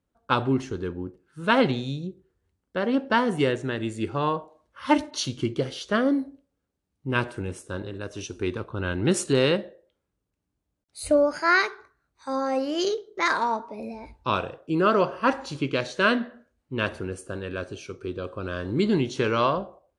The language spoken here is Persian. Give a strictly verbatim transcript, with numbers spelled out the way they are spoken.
قبول شده بود، ولی برای بعضی از مریضی ها هر چی که گشتن نتونستن علتش رو پیدا کنن، مثل سوخت، هایی و آبله. آره اینا رو هر چی که گشتن نتونستن علتش رو پیدا کنن. میدونی چرا؟